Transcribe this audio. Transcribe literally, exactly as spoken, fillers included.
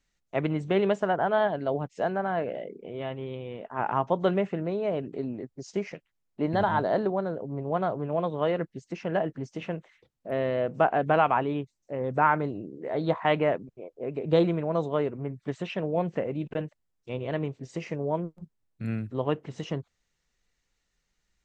يعني بالنسبه لي مثلا، انا لو هتسالني انا يعني ه- هفضل مية في المية ال- ال- البلاي ستيشن. لان انا على الاقل وانا من وانا من وانا صغير البلاي ستيشن، لا البلاي ستيشن آه، ب- بلعب عليه، آه، بعمل اي حاجه. ج- جاي لي من وانا صغير من بلاي ستيشن واحد تقريبا. يعني انا من بلاي ستيشن واحد امم. لغايه بلاي ستيشن